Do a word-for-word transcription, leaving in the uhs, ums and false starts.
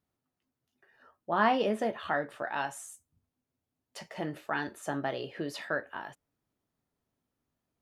Why is it hard for us to confront somebody who's hurt us?